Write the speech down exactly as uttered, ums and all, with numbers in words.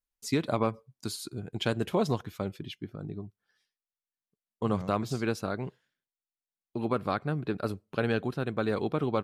passiert, aber das äh, entscheidende Tor ist noch gefallen für die Spielvereinigung. Und auch ja, da müssen wir wieder sagen, Robert Wagner, mit dem, also Branimir Gotha hat den Ball erobert, Robert